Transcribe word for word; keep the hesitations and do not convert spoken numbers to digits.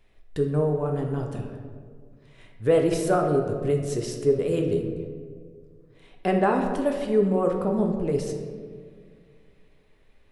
to know one another. Very sorry the prince is still ailing. And after a few more commonplace